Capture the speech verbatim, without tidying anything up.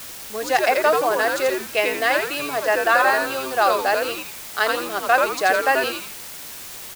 म्हज्या एका फोनाचेर केन्नाय ती म्हाज्या दारान येवन रावताली आनी म्हाका विचारताली,